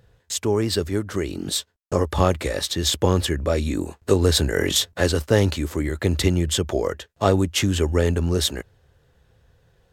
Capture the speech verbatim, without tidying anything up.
Stories of Your Dreams. Our podcast is sponsored by you, the listeners. As a thank you for your continued support, I would choose a random listener.